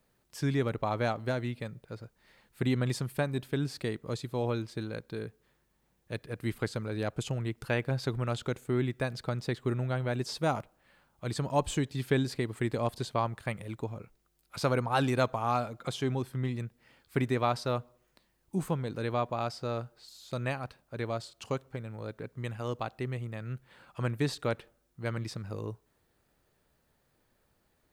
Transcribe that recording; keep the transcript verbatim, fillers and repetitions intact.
Tidligere var det bare hver, hver weekend, altså. Fordi man ligesom fandt et fællesskab, også i forhold til, at, øh, at, at vi for eksempel, at jeg personligt ikke drikker, så kunne man også godt føle, i dansk kontekst kunne det nogle gange være lidt svært, og ligesom opsøge de fællesskaber, fordi det oftest var omkring alkohol. Og så var det meget lettere bare at, at søge mod familien, fordi det var så uformelt, og det var bare så, så nært, og det var så trygt på en eller anden måde, at, at man havde bare det med hinanden, og man vidste godt, hvad man ligesom havde.